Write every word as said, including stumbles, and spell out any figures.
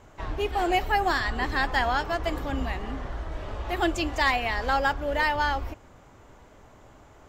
พี่เปิ้ลไม่ค่อยหวานนะคะแต่ว่าก็เป็นคนเหมือนเป็นคนจริงใจอ่ะเรารับรู้ได้ว่า